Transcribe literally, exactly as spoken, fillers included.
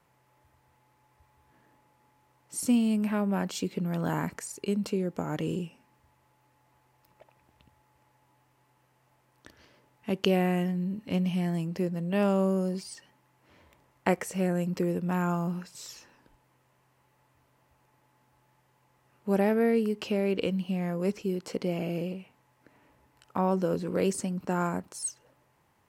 Seeing how much you can relax into your body. Again, inhaling through the nose, exhaling through the mouth. Whatever you carried in here with you today, all those racing thoughts,